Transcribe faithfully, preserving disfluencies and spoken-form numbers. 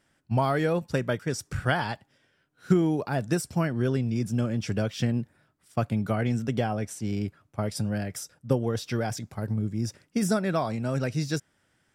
Mario, played by Chris Pratt, who at this point really needs no introduction. Fucking Guardians of the Galaxy, Parks and Recs, the worst Jurassic Park movies. He's done it all, you know? Like, he's just